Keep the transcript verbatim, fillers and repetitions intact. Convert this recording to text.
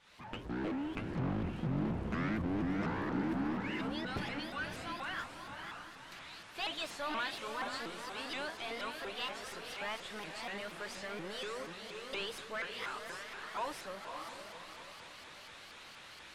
Thank you so much for watching this video, and don't forget to subscribe to my channel for some new bass workouts. Also,